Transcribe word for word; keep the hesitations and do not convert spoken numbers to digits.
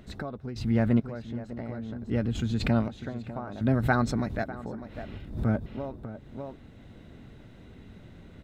Just call the police if you have any questions. Have any questions. Yeah, this was just kind of a strange find. I've never found something like that before. But, well, but, well.